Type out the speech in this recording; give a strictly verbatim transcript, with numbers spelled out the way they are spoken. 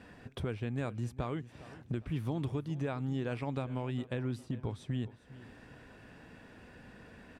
octogénaire disparu depuis vendredi dernier. La gendarmerie, elle aussi, poursuit